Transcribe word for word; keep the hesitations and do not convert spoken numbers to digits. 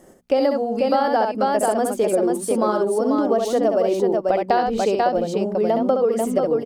ಕೆಲವು ವಿವಾದಾತ್ಮಕ ಸಮಸ್ಯೆಗಳು ಸುಮಾರು ಒಂದು ವರ್ಷದವರೆಗೂ ಪಟ್ಟಾಭಿಷೇಕವನ್ನು ವಿಳಂಬಗೊಳಿಸಿದವು.